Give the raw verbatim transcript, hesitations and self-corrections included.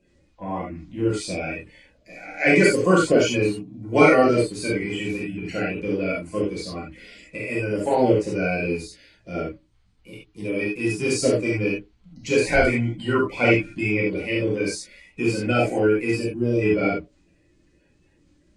on your side. I guess the first question is, what are those specific issues that you've been trying to build out and focus on? And then the follow-up to that is, uh, you know, is this something that just having your pipe being able to handle this is enough, or is it really about